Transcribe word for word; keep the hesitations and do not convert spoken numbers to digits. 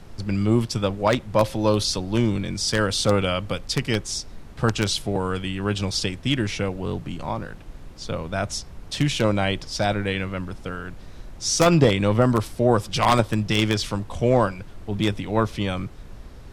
has been moved to the White Buffalo Saloon in Sarasota, but tickets purchased for the original State Theater show will be honored. So that's two-show night, Saturday, November third. Sunday, November fourth, Jonathan Davis from Korn will be at the Orpheum.